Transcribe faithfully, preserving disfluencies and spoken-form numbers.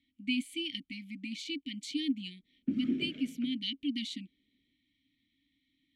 ਦੇਸੀ ਅਤੇ ਵਿਦੇਸ਼ੀ ਪੰਛੀਆਂ ਦੀਆਂ ਬੱਤੀ ਕਿਸਮਾਂ ਦਾ ਪ੍ਰਦਰਸ਼ਨ